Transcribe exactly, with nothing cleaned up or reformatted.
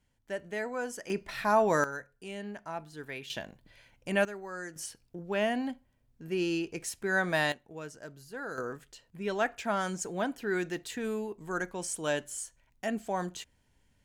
that there was a power in observation. In other words, when the experiment was observed, the electrons went through the two vertical slits and formed two.